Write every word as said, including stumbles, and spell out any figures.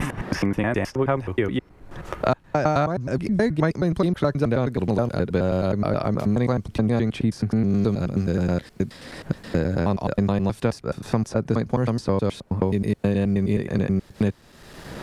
Uh, uh, my main plane tracks down, global down, I'm I'm many I'm pretending cheats and on in line left us some set this point for some so in in in in